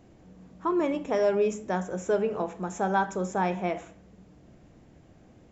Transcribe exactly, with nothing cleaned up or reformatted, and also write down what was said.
how many calories does a serving of Masala Thosai have